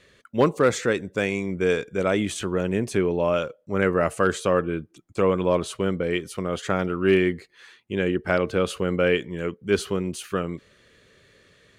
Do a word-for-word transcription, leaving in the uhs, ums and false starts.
One frustrating thing that, that I used to run into a lot whenever I first started throwing a lot of swim baits, when I was trying to rig, you know, your paddle tail swim bait, you know, this one's from